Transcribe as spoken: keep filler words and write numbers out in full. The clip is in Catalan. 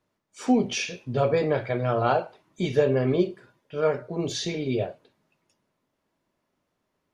Fuig de vent acanalat i d'enemic reconciliat.